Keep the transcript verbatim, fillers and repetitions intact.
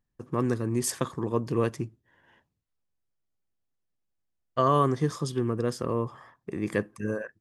اتمنى كان نفسي فاكره لغاية دلوقتي. اه، نشيد خاص بالمدرسة، اه. دي كانت